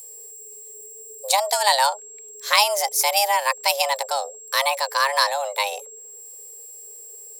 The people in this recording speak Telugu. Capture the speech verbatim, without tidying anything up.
జంతువులలో హైన్స్ శరీర రక్తహీనతకు అనేక కారణాలు ఉంటాయి.